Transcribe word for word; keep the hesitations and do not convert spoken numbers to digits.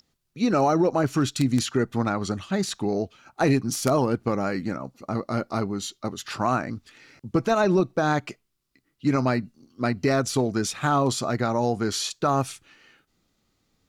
you know, I wrote my first T V script when I was in high school. I didn't sell it, but I, you know, I, I, I was, I was trying. But then I look back, you know, my, my dad sold his house. I got all this stuff.